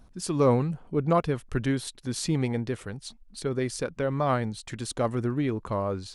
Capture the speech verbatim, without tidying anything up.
This alone would not have produced the seeming indifference, so they set their minds to discover the real cause.